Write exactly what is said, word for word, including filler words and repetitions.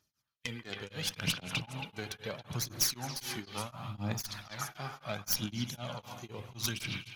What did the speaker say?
In der Berichterstattung wird der Oppositionsführer meist einfach als Leader of the Opposition